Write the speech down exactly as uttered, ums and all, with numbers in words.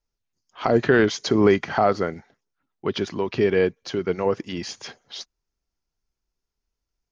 Hikers to Lake Hassan, which is located to the northeast.